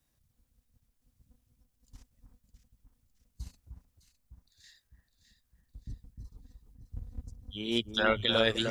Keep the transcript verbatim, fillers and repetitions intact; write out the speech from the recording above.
Y claro que lo de